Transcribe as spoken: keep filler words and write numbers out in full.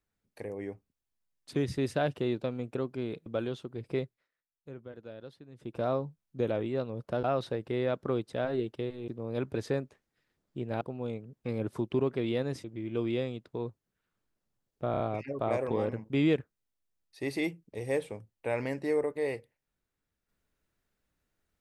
creo yo. Sí, sí, sabes que yo también creo que es valioso, que es que el verdadero significado de la vida no está acá, o sea, hay que aprovechar y hay que no en el presente y nada como en, en el futuro que viene, si vivirlo bien y todo, Claro, para claro, poder hermano. vivir. Sí, sí, es eso. Realmente yo creo que